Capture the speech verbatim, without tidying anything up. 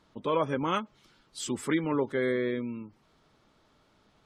Como todas las demás, sufrimos lo que